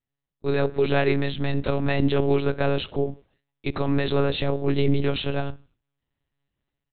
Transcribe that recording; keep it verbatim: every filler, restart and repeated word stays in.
Podeu posar-hi més menta o menys a gust de cadascú, i com més la deixeu bullir millor serà.